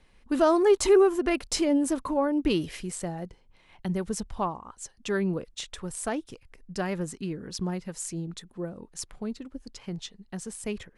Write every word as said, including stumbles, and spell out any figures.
"We've only two of the big tins of corned beef," he said, and there was a pause, during which, to a psychic, Diva's ears might have seemed to grow as pointed with attention as a satyr's.